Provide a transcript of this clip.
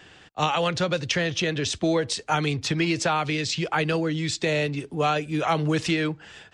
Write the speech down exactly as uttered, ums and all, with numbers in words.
Uh, I want to talk about the transgender sports. I mean, to me, it's obvious. You, I know where you stand. Well, you, I'm with you.